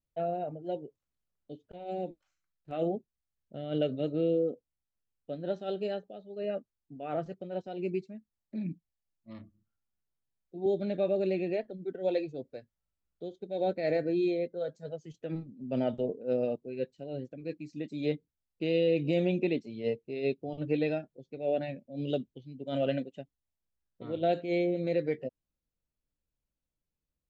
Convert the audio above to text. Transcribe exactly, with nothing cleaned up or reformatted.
अ, मतलब उसका था वो अ, लगभग पंद्रह साल के आसपास हो गया, बारह से पंद्रह साल के बीच में। हम्म। तो वो अपने पापा को लेके गया कंप्यूटर वाले की शॉप पे। तो उसके पापा कह रहे भाई एक अच्छा सा सिस्टम बना दो, अ, कोई अच्छा सा सिस्टम के किस लिए चाहिए, कि गेमिंग के लिए चाहिए, कि कौन खेलेगा। उसके पापा ने मतलब उसने दुकान वाले ने पूछा, तो हम्म। बोला कि मेरे बेटे।